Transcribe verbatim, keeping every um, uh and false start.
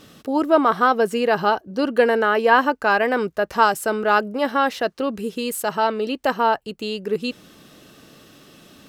पूर्वमहावज़ीरः दुर्गणनायाः कारणं तथा सम्राज्ञः शत्रुभिः सह मिलितः इति गृहीतः।